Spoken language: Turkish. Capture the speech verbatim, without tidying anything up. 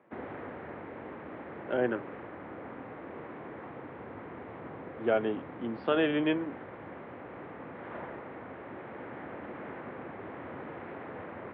Aynen. Yani insan elinin